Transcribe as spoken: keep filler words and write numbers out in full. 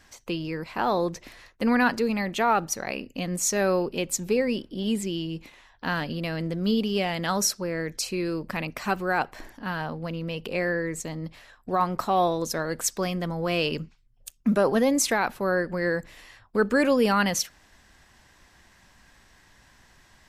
the year held, then we're not doing our jobs right. And so it's very easy, uh, you know, in the media and elsewhere to kind of cover up uh, when you make errors and wrong calls or explain them away. But within Stratfor, we're we're brutally honest.